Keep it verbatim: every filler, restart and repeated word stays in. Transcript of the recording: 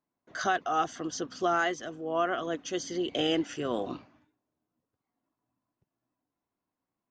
cut off from supplies of water, electricity, and fuel.